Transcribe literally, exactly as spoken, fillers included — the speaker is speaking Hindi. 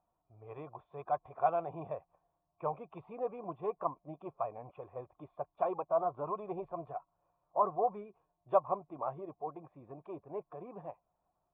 मेरे गुस्से का ठिकाना नहीं है, क्योंकि किसी ने भी मुझे कंपनी की फाइनेंशियल हेल्थ की सच्चाई बताना जरूरी नहीं समझा, और वो भी जब हम तिमाही रिपोर्टिंग सीजन के इतने करीब हैं।